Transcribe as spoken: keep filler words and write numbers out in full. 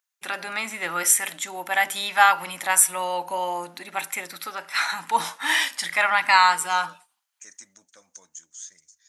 Tra due mesi devo essere giù operativa, quindi trasloco, ripartire tutto da capo, cercare una casa. Che ti butta un po' giù, sì.